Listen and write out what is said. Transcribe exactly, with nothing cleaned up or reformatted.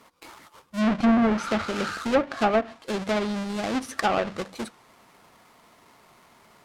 მდინარის სახელის ქვია ქალაქ კედაინიაის კავარდეთის.